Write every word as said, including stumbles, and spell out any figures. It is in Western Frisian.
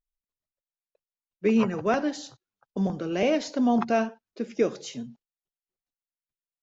Wy hiene oarders om oan de lêste man ta te fjochtsjen.